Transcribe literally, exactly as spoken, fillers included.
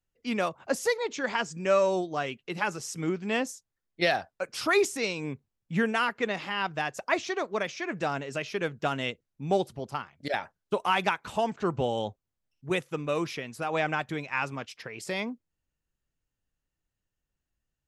you know, a signature has no, like, it has a smoothness. Yeah. Uh, tracing, you're not going to have that. I should have, what I should have done is I should have done it multiple times. Yeah. So I got comfortable with the motion. So that way I'm not doing as much tracing.